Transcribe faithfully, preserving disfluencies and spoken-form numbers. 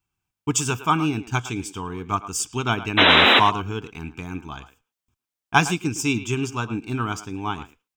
which is a funny and touching story about the split identity of fatherhood and band life. As you can see, Jim's led an interesting life,